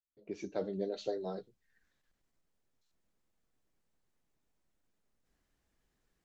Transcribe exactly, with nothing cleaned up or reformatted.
Porque você está vendendo a sua imagem.